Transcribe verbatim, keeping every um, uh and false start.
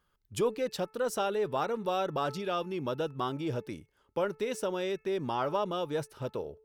જો કે છત્રસાલે વારંવાર બાજી રાવની મદદ માંગી હતી, પણ તે સમયે તે માળવામાં વ્યસ્ત હતો.